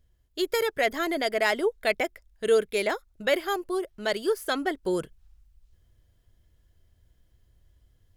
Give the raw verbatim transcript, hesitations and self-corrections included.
ఇతర ప్రధాన నగరాలు కటక్, రూర్కెలా, బెర్హాంపూర్ మరియు సంబల్పూర్.